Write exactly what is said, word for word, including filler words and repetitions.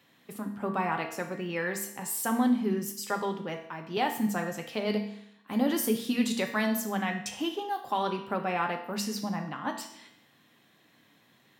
different probiotics over the years. As someone who's struggled with I B S since I was a kid, I notice a huge difference when I'm taking a quality probiotic versus when I'm not.